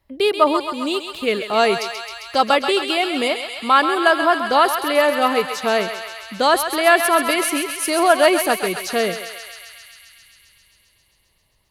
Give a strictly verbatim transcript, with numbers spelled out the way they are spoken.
कबड्डी बहुत नीक खेल अछि। कबड्डी गेममे मानू लगभग दस प्लेयर रहैत छै, दस प्लेयरसँ बेसी सेहो रहि सकैत छै।